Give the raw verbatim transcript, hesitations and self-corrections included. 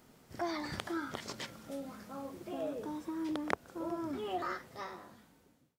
Kakak. Kakak sama kak.